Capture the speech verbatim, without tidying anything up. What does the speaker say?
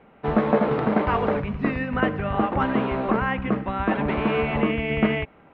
I was looking to my door, wondering if I could find a meaning.